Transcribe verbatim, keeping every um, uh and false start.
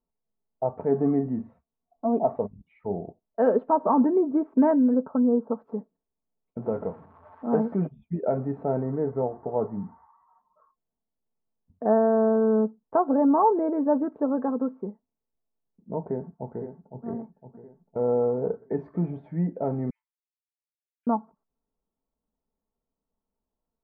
Après deux mille dix. Oui. Ah, ça va être chaud. Euh, je pense en deux mille dix même, le premier est sorti. D'accord. Est-ce Ouais. que je suis un dessin animé genre pour adultes? Euh, pas vraiment, mais les adultes le regardent aussi. Ok, ok, ok, Ouais. ok. Euh, est-ce que je suis un humain? Non.